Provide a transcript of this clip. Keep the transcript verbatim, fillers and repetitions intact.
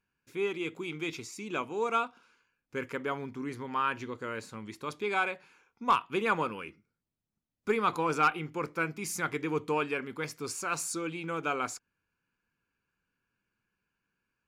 Ferie qui invece si lavora perché abbiamo un turismo magico che adesso non vi sto a spiegare, ma veniamo a noi. Prima cosa importantissima che devo togliermi questo sassolino dalla